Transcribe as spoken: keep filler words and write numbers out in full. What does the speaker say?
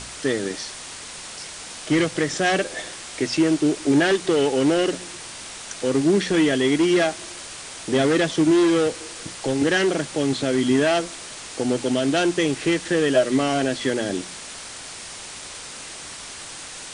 ustedes. Quiero expresar que siento un alto honor, orgullo y alegría de haber asumido con gran responsabilidad como comandante en jefe de la Armada Nacional.